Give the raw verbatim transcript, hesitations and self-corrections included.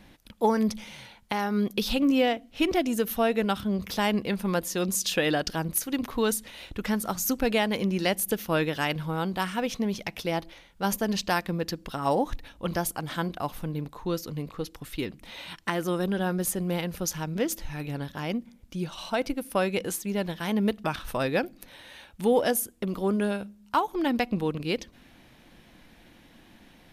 Und ähm, ich hänge dir hinter diese Folge noch einen kleinen Informationstrailer dran zu dem Kurs. Du kannst auch super gerne in die letzte Folge reinhören. Da habe ich nämlich erklärt, was deine starke Mitte braucht und das anhand auch von dem Kurs und den Kursprofilen. Also wenn du da ein bisschen mehr Infos haben willst, hör gerne rein. Die heutige Folge ist wieder eine reine Mitmachfolge, wo es im Grunde auch um deinen Beckenboden geht.